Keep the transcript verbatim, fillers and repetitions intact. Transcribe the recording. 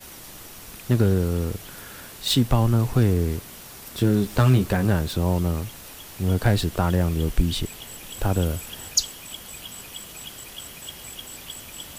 那个细胞呢会，就是当你感染的时候呢，你会开始大量流鼻血，它的